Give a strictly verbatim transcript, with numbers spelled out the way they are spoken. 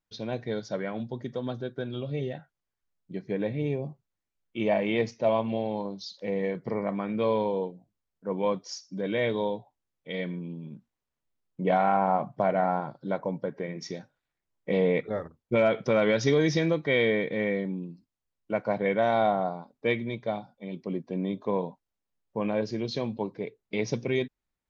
personas que sabían un poquito más de tecnología. Yo fui elegido y ahí estábamos eh, programando robots de Lego eh, ya para la competencia. Eh, claro. toda- Todavía sigo diciendo que eh, la carrera técnica en el Politécnico fue una desilusión porque ese proyecto